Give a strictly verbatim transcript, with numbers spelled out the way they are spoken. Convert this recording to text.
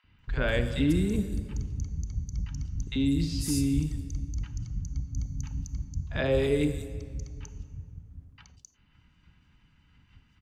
Okay, E, E, C, A,